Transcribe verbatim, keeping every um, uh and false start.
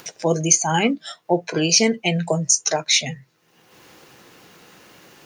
for design, operation, and construction.